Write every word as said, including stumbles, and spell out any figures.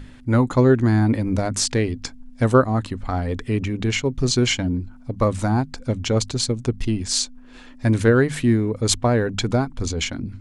No colored man in that state ever occupied a judicial position above that of Justice of the Peace, and very few aspired to that position.